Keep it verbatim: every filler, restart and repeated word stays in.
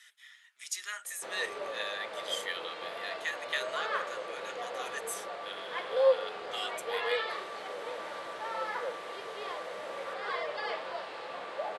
Vigilantizme e, girişiyor abi. Yani kendi kendine hakikaten böyle adalet e, dağıtmayı.